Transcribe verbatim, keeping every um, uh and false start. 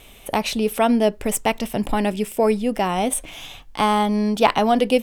actually from the perspective and point of view for you guys. And yeah, I want to give